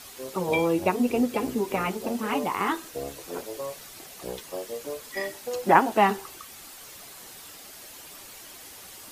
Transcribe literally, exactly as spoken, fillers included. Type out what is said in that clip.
Ôi, chấm với cái nước chấm chua cay, nước chấm Thái đã. Đã một ca.